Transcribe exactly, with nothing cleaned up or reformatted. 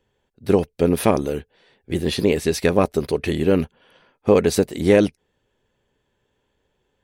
Droppen faller. Vid den kinesiska vattentortyren hördes ett hjälp